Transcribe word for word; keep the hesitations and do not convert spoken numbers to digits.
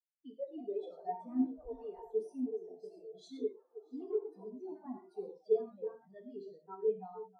比特币为首的加密货币啊，就陷入了这个是一路从六万九千美元的历史高位呢，